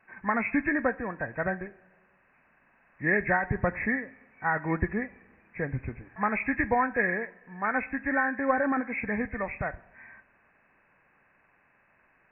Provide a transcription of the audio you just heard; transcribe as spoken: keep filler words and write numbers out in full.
మన స్థితిని బట్టి ఉంటాయి కదండి. ఏ జాతి పక్షి ఆ గూటికి చెందుతుంది. మన స్థితి బాగుంటే మన స్థితి లాంటి వారే మనకి స్నేహితులు వస్తారు.